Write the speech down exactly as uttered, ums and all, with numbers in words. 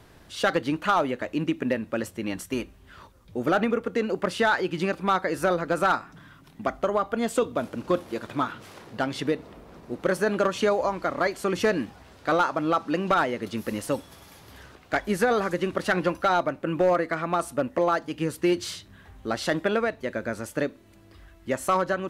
Syaka jingtau ya ka Independent Palestinian State. U Vladimir Putin upersya ya ki jingat ma ka Israel ha Gaza. Bat terwa penyesuk ban penkut ya katma. Dang shibit u Presiden ka Rusia ong ka right solution kala ban lap lengba ya ka jing penyesuk. Ka Israel ha ka jing percang jongka ban penbor ya ka Hamas ban pelat ya ki hostage la shan penlewet ya ka Gaza Strip. Ya sahojan